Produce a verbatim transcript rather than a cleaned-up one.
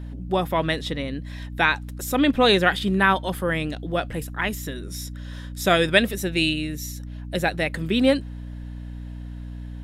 worthwhile mentioning that some employers are actually now offering workplace I S As. So the benefits of these is that they're convenient,